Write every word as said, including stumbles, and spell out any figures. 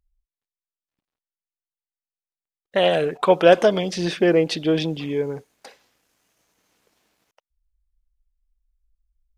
É completamente diferente de hoje em dia, né?